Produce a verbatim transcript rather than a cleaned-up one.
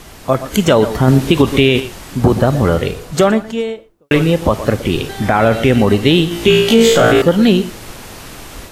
अटकी जाउथांती गोटे बुदा मूଳରେ जणे किए तोलिनिए पत्रटीए डालटीए मोड़ी देई टिके स्टडी करनी